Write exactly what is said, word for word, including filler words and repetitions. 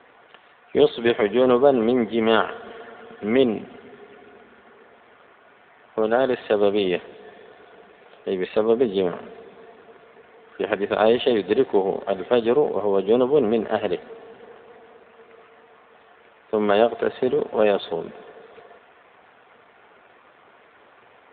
يصبح جنبا من جماع، من هنا للسببية أي بسبب الجماع. في حديث عائشة يدركه الفجر وهو جنب من أهله ثم يغتسل ويصوم.